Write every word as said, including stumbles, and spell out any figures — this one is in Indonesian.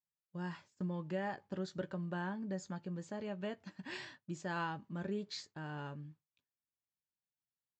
Wah, semoga terus berkembang dan semakin besar ya, Bet, bisa me-reach, mmm